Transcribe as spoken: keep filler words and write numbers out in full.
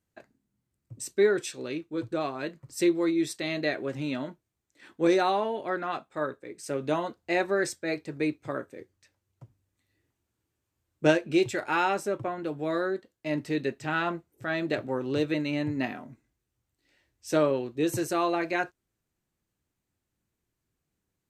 spiritually with God. See where you stand at with Him. We all are not perfect, so don't ever expect to be perfect. But get your eyes up on the Word and to the time frame that we're living in now. So this is all I got.